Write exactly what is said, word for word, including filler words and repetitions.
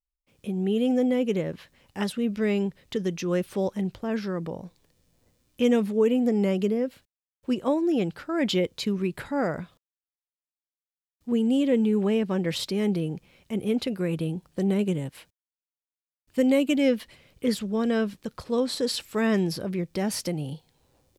in meeting the negative as we bring to the joyful and pleasurable. In avoiding the negative, we only encourage it to recur. We need a new way of understanding and integrating the negative. The negative is one of the closest friends of your destiny.